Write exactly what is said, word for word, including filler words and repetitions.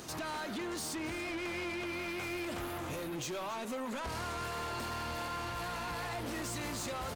star you see. Enjoy the ride, this is your